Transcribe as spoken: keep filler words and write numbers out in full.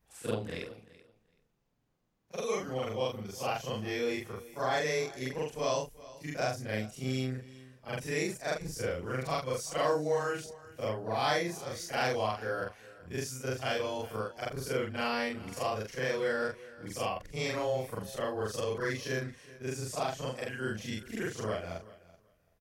Film Daily. Hello everyone and welcome to Slash Film Daily for Friday, April twelfth, twenty nineteen. On today's episode, we're going to talk about Star Wars, The Rise of Skywalker. This is the title for episode nine. We saw the trailer, we saw a panel from Star Wars Celebration. This is Slash Film Editor-in-Chief Peter Sciretta.